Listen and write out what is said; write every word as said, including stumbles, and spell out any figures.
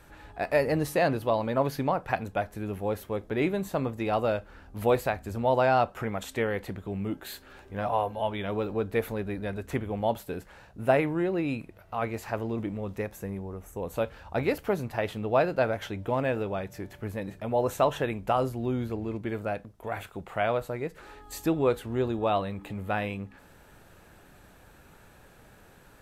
And the sound as well. I mean, obviously Mike Patton's back to do the voice work, but even some of the other voice actors, and while they are pretty much stereotypical mooks, you know, oh, oh you know, we're, we're definitely the, you know, the typical mobsters, they really, I guess, have a little bit more depth than you would have thought. So I guess presentation, the way that they've actually gone out of their way to, to present this, and while the cell shading does lose a little bit of that graphical prowess, I guess, it still works really well in conveying